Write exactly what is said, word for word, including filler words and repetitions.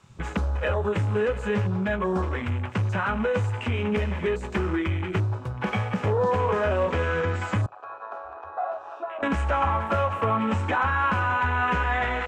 Elvis lives in memory, timeless king in history. Oh, Elvis. And star fell from the sky.